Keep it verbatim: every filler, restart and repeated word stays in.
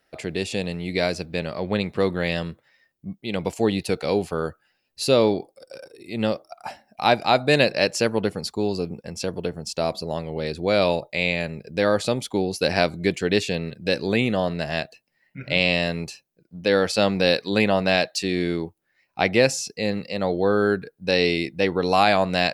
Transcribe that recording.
tradition, and you guys have been a winning program, you know, before you took over. So, uh, you know, I've I've been at, at several different schools and, and several different stops along the way as well. And there are some schools that have good tradition that lean on that. Mm-hmm. And there are some that lean on that to, I guess in, in a word, they, they rely on that